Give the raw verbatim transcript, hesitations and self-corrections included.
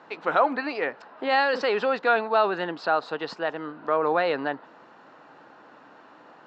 for home, didn't you? Yeah, I would say he was always going well within himself, so I just let him roll away, and then